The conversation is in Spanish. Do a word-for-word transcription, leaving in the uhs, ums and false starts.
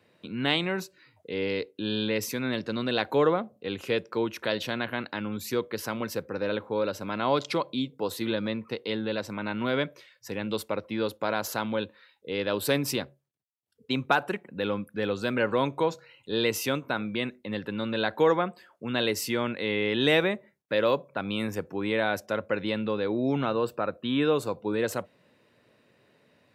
Niners eh, lesión en el tendón de la corva. El head coach Kyle Shanahan anunció que Samuel se perderá el juego de la semana ocho y posiblemente el de la semana nueve. Serían dos partidos para Samuel eh, de ausencia. Tim Patrick de, lo, de los Denver Broncos, lesión también en el tendón de la corva, una lesión eh, leve, pero también se pudiera estar perdiendo de uno a dos partidos o pudiera estar